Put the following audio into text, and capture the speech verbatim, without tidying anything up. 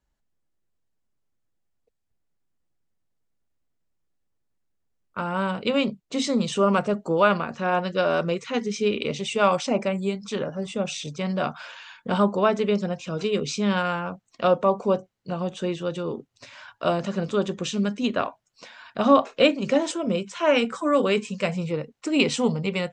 啊，因为就是你说了嘛，在国外嘛，它那个梅菜这些也是需要晒干腌制的，它是需要时间的。然后国外这边可能条件有限啊，呃，包括然后所以说就，呃，他可能做的就不是那么地道。然后，哎，你刚才说梅菜扣肉，我也挺感兴趣的，这个也是我们那边的